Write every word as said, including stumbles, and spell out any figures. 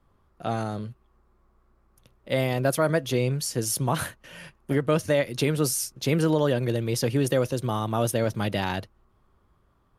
Um, and that's where I met James. His mom, we were both there. James was James is a little younger than me, so he was there with his mom. I was there with my dad.